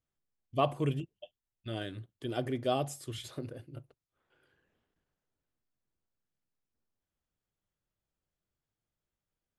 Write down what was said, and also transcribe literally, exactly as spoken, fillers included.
Vaporieren. Nein, den Aggregatzustand ändern.